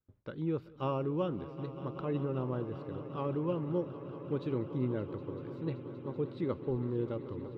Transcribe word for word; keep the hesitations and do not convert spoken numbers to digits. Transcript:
イーオーエスアールワン ですね。まあ、仮の名前ですけど、アールワン ももちろん気になるところですね。まあ、こっちが本命だと思う。